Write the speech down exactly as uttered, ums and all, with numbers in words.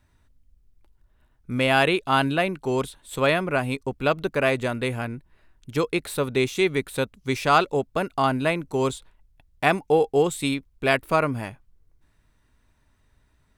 ਮਿਆਰੀ online course Swayam ਰਾਹੀਂ ਉਪਲਬਧ ਕਰਾਏ ਜਾਂਦੇ ਹਨ, ਜੋ ਇੱਕ ਸਵਦੇਸ਼ੀ ਵਿਕਸਤ ਵਿਸ਼ਾਲ ਓਪਨ ਆਨਲਾਈਨ ਕੋਰਸ ਐੱਮਓਓਸੀ ਪਲੈਟਫਾਰਮ ਹੈ।